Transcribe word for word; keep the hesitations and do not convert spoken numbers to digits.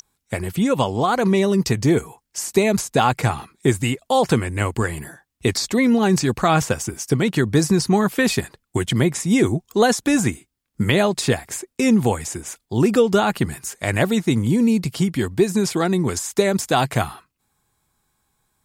And if you have a lot of mailing to do, Stamps dot com is the ultimate no-brainer. It streamlines your processes to make your business more efficient, which makes you less busy. Mail checks, invoices, legal documents, and everything you need to keep your business running with Stamps dot com.